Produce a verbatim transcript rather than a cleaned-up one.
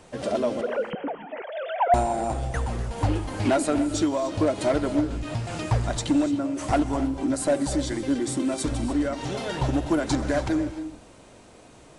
na san cewa kuna tare da mu a cikin wannan album na Sadi Sharifai mai suna Sautin Murya, kuma kuna jin daɗin